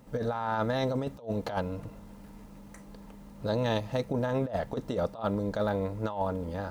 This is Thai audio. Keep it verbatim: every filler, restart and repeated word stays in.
เวลาแม่งก็ไม่ตรงกันแล้วไงให้กูนั่งแดกก๋วยเตี๋ยวตอนมึงกำลังนอนอย่างเงี้ย